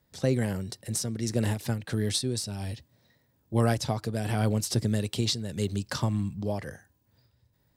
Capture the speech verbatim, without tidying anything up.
playground and somebody's going to have found career suicide, where I talk about how I once took a medication that made me cum water.